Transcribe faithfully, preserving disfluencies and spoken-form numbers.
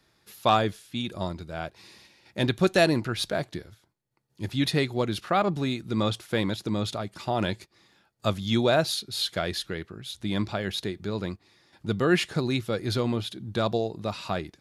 five feet onto that. And to put that in perspective, if you take what is probably the most famous, the most iconic of U S skyscrapers, the Empire State Building, the Burj Khalifa is almost double the height